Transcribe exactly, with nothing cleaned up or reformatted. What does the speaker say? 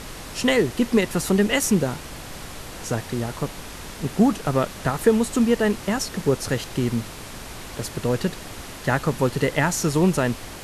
»Schnell, gib mir etwas von dem Essen da«, sagte Jakob. »Gut, aber dafür musst du mir dein Erstgeburtsrecht geben.« Das bedeutet, Jakob wollte der erste Sohn sein,